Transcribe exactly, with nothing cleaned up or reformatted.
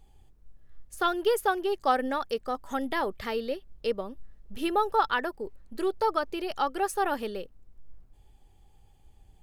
ସଙ୍ଗେ ସଙ୍ଗେ କର୍ଣ୍ଣ ଏକ ଖଣ୍ଡା ଉଠାଇଲେ ଏବଂ ଭୀମଙ୍କ ଆଡ଼କୁ ଦ୍ରୁତ ଗତିରେ ଅଗ୍ରସର ହେଲେ ।